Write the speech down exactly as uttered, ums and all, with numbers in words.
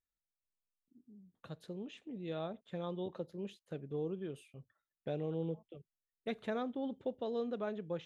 Katılmış mıydı ya? Kenan Doğulu katılmıştı tabii, doğru diyorsun. Ben onu unuttum. Ya Kenan Doğulu pop alanında bence